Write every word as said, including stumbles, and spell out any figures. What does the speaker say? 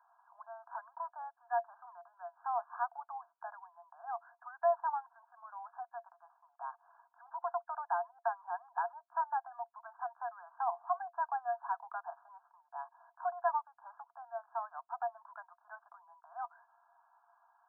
오늘 전국에 비가 계속 내리면서 사고도 잇따르고 있는데요. 돌발 상황 중심으로 살펴드리겠습니다. 중부고속도로 남이 방향 남이천 나들목 부근 삼 차로에서 화물차 관련 사고가 발생했습니다. 처리 작업이 계속되면서 여파받는 구간도 길어지고 있는데요.